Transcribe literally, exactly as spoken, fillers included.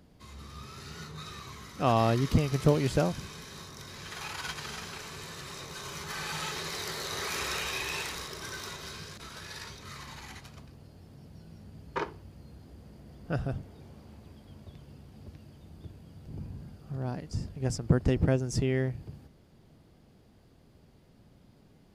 Aw, you can't control it yourself? Alright, I got some birthday presents here.